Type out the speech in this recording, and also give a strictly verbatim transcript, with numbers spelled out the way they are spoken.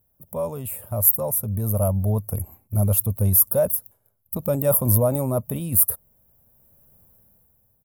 Палыч остался без работы. Надо что-то искать. Тут Андяхан звонил на прииск.